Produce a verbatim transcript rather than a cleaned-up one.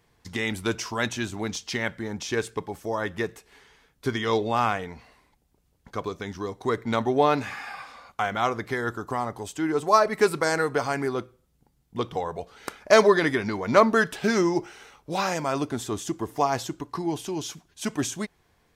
games. The trenches wins championships. But before I get to the O-line, a couple of things real quick. Number one, I am out of the Carricker Chronicle Studios. Why? Because the banner behind me looked looked horrible. And we're going to get a new one. Number two, why am I looking so super fly, super cool, so super sweet?